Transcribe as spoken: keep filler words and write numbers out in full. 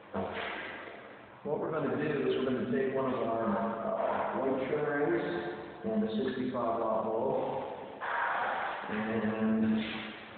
What we're going to do is we're going to take one of our uh, white trim rings and a sixty-five watt bulb, and